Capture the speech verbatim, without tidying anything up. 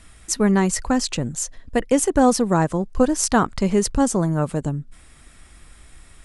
These were nice questions, but Isabel's arrival put a stop to his puzzling over them.